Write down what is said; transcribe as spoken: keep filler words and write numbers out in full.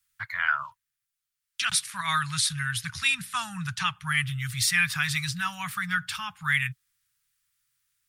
Cacao. Just for our listeners, the Clean Phone, the top brand in U V sanitizing, is now offering their top-rated